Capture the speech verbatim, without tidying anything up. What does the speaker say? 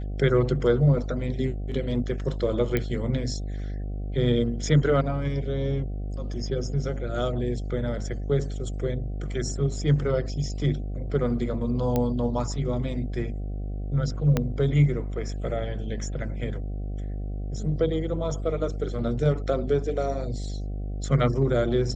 pero te puedes mover también libremente por todas las regiones. Eh, siempre van a haber eh, noticias desagradables, pueden haber secuestros, pueden, porque esto siempre va a existir, ¿no? Pero digamos no, no masivamente, no es como un peligro pues para el extranjero. Es un peligro más para las personas de tal vez de las zonas rurales